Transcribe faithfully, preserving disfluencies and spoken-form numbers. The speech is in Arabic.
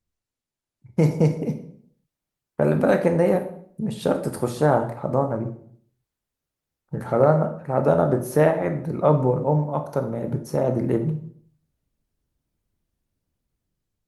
خلي بالك ان هي مش شرط تخشها الحضانة دي. الحضانة الحضانة بتساعد الأب والأم أكتر ما هي بتساعد الابن.